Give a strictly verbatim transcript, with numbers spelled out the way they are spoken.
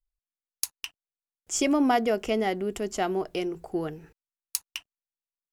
Chiemo ma Jo Kenya duto chamo en kuon.